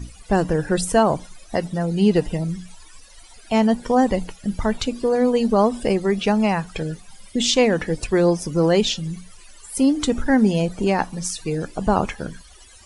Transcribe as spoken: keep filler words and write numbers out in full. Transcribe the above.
Feather herself had no need of him. An athletic and particularly well-favored young actor, who shared her thrills of elation, seemed to permeate the atmosphere about her.